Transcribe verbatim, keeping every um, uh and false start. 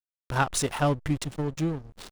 Perhaps it held beautiful jewels.